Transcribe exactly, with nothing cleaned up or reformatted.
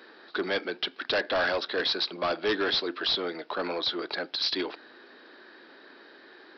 commitment to protect our healthcare system by vigorously pursuing the criminals who attempt to steal